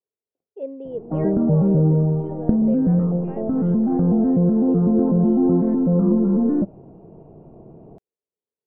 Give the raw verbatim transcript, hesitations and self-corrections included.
In the Miracle on the Vistula, they routed five Russian armies and saved